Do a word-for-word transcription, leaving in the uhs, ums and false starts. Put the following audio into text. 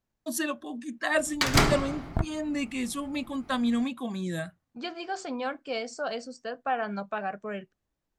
No se lo puedo quitar, señorita, no entiende que eso me contaminó mi comida. Yo digo, señor, que eso es usted para no pagar por el